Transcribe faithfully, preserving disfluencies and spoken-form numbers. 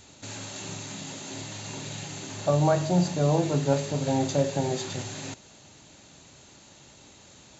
Алматинская область. Достопримечательности.